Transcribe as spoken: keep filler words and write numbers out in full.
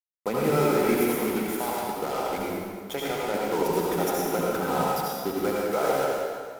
When you are ready for the photographing, check out my post of custom web commands with WebDriver.